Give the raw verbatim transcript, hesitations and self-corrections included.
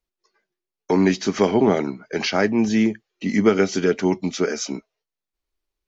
Um nicht zu verhungern, entscheiden sie, die Überreste der Toten zu essen.